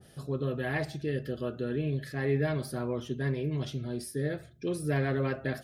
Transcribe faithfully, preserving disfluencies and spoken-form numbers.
خدا به هر چی که اعتقاد دارین خریدن و سوار شدن این ماشین های صفر جز ضرر و بدبختی